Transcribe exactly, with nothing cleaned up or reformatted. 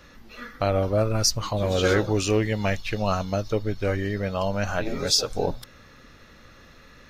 برابر رسم خانوادههای بزرگ مکه، محمد را به دایه‌ای به نام حلیمه سپرد.